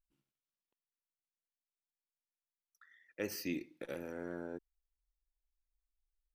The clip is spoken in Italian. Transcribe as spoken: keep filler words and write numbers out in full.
Eh sì, eh,